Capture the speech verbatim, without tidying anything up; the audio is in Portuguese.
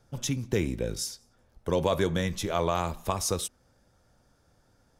Inteiras. Provavelmente Allah faça